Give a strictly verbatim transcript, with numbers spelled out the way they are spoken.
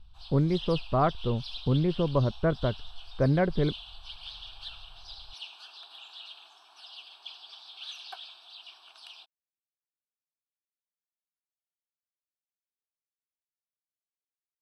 ਉੱਨੀ ਸੌ ਸਤਾਹਠ ਤੋਂ ਉੱਨੀ ਸੌ ਬਹੱਤਰ ਤੱਕ ਕੰਨੜ ਫਿਲਮ